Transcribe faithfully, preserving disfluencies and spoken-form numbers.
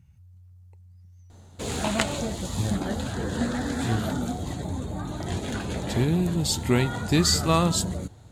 To illustrate this last